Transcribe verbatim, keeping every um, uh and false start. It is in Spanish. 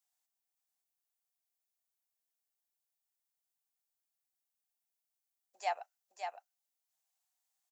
Ya va, ya va.